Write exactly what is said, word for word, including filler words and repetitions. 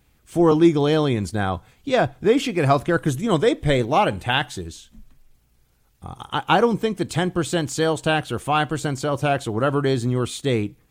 for illegal aliens now. Yeah, they should get health care because, you know, they pay a lot in taxes. Uh, I, I don't think the ten percent sales tax or five percent sales tax or whatever it is in your state